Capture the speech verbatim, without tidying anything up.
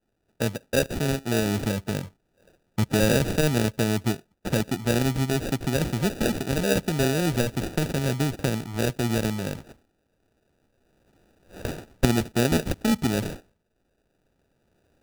And excellent news out there. Okay, that's so to take advantage of this situation. This is interesting news that the first thing I do is turn exactly getting this. And it's been ridiculous.